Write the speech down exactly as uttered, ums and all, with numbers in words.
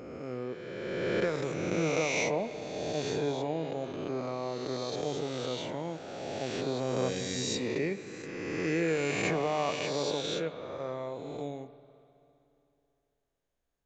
euh, d'argent en faisant donc de la, de la sponsorisation, en faisant de la publicité, et euh, tu vas, tu vas sortir euh, bon,